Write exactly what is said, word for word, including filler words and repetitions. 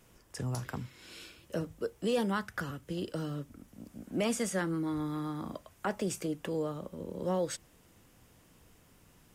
cilvēkam? Vienu atkāpi. Mēs esam attīstīto valstu